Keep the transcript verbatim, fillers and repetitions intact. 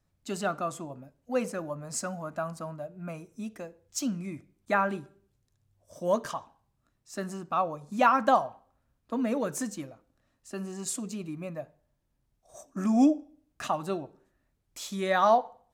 就是要告诉我们，为着我们生活当中的每一个境遇、压力、火烤，甚至把我压到都没我自己了，甚至是数据里面的炉烤着我，条